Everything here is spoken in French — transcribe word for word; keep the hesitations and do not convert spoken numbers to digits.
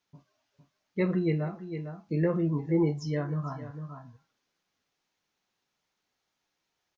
Gabriella et Laureen Venezia Lorane.